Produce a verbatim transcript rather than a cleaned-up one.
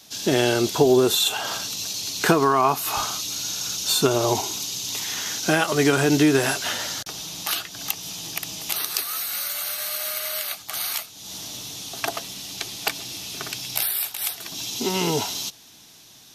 and pull this cover off. So uh, let me go ahead and do that. Mm.